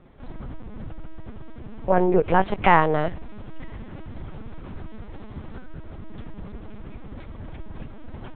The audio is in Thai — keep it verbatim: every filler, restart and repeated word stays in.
วันหยุดราชการนะ